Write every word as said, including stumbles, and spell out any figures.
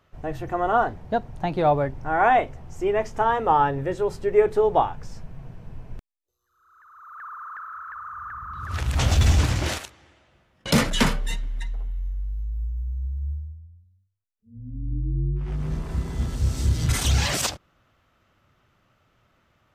Thanks for coming on. Yep. Thank you, Albert. All right. See you next time on Visual Studio Toolbox.